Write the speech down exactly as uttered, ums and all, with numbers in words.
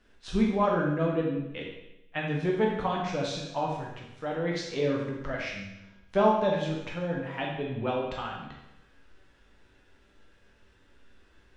Sweetwater noted it, and the vivid contrast it offered to Frederick's air of depression, felt that his return had been well timed.